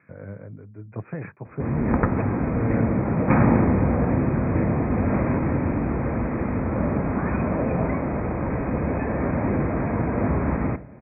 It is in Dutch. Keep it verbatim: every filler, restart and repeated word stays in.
Uh, dat vergt toch veel meer.